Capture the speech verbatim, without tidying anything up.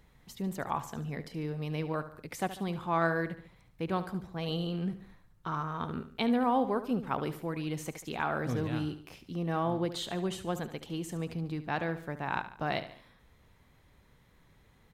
Students are awesome here too. I mean, they work exceptionally hard. They don't complain. Um, and they're all working probably forty to sixty hours oh, a yeah. week, you know, which I wish wasn't the case, and we can do better for that. But